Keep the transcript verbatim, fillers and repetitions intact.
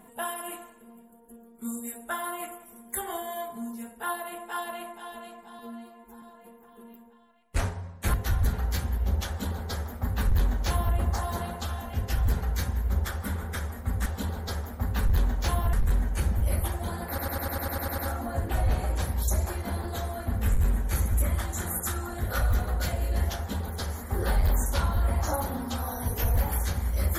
body, move your body, come on, move your body, body, body, body, body, body.